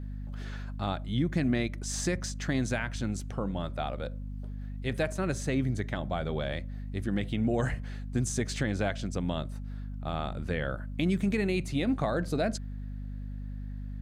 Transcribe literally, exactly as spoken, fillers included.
Uh, you can make six transactions per month out of it. If that's not a savings account, by the way, if you're making more than six transactions a month uh, there. And you can get an A T M card, so that's